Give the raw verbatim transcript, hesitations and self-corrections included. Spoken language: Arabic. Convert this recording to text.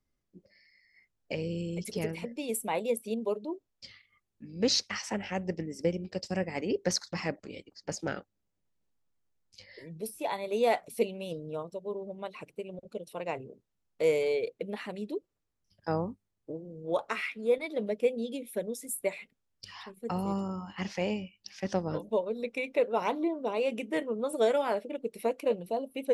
إيه انت كنت كان بتحبي اسماعيل ياسين برضو؟ مش احسن حد بالنسبه لي ممكن اتفرج عليه، بس كنت بحبه يعني، كنت بسمعه. بصي انا ليا فيلمين يعتبروا هما الحاجتين اللي ممكن اتفرج عليهم. آه ابن حميدو، اه. واحيانا لما كان يجي في فانوس السحر، مش عارفه انت. اه عارفاه، عارفاه طبعا. بقول لك ايه، كان معلم معايا جدا من وانا صغيره، وعلى فكره كنت فاكره ان فعلا في